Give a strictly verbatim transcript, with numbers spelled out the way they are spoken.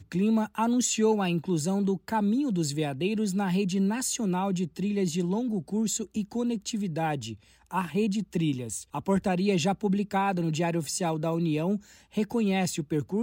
Clima anunciou a inclusão do Caminho dos Veadeiros na Rede Nacional de Trilhas de Longo Curso e Conectividade, a Rede Trilhas. A portaria, já publicada no Diário Oficial da União, reconhece o percurso